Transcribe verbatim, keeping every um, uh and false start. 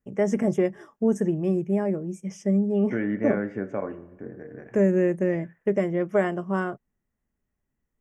但是感觉屋子里面一定要有一些声音。对，一定要有一些噪音，对对对。对对对，就感觉不然的话，